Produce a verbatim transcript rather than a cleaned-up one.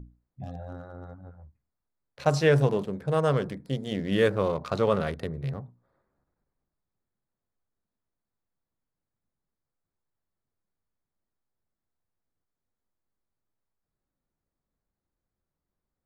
아, 타지에서도 좀 편안함을 느끼기 위해서 가져가는 아이템이네요.